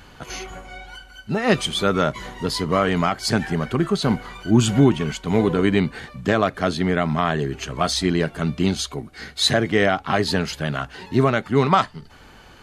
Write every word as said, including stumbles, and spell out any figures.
Neću sada da se bavim akcentima, toliko sam uzbuđen što mogu da vidim dela Kazimira Maljevića, Vasilija Kandinskog, Sergeja Eisensteina, Ivana Kljuna, ma,